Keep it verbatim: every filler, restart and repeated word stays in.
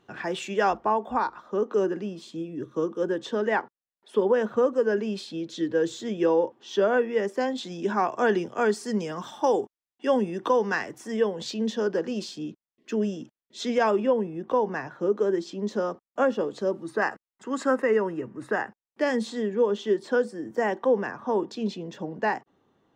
还需要包括合格的利息与合格的车辆。所谓合格的利息，指的是由十二月三十一号二零二四年后用于购买自用新车的利息。注意，是要用于购买合格的新车，二手车不算，租车费用也不算。但是若是车子在购买后进行重贷，